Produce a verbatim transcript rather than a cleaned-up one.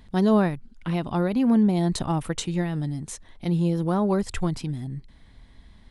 My lord, I have already one man to offer to your eminence, and he is well worth twenty men.